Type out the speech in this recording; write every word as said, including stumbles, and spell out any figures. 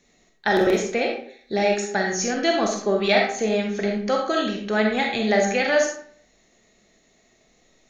Al oeste, la expansión de Moscovia se enfrentó con Lituania en las guerras